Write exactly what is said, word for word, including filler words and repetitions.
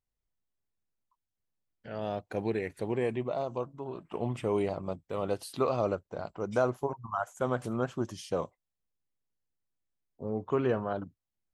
اه الكابوريا، الكابوريا دي بقى برضو تقوم شويها، ما ت- ولا تسلقها ولا بتاع، توديها الفرن مع السمك المشوي تتشوى وكل يا معلم.